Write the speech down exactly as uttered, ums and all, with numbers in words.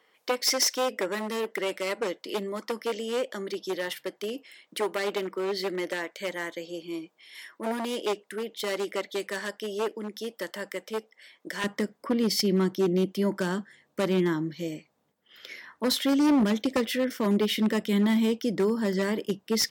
Texas के governor Greg Abbott इन मौतों के लिए अमेरिकी राष्ट्रपति जो बाइडेन को जिम्मेदार ठहरा रहे हैं। उन्होंने एक ट्वीट जारी करके कहा कि ये उनकी तथाकथित घातक खुली सीमा की नीतियों का परिणाम है। ऑस्ट्रेलियन मल्टीकल्चरल फाउंडेशन का कहना है कि दो हज़ार इक्कीस